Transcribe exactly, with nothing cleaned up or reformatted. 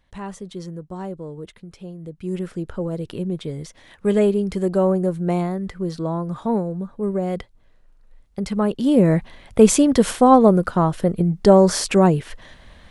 passages in the Bible which contain the beautifully poetic images relating to the going of man to his long home were read, and to my ear they seemed to fall on the coffin in dull strife,